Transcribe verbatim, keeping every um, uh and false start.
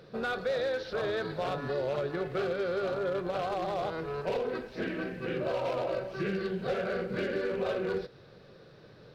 На вишиваною била, ой, чи мила, чи не мила.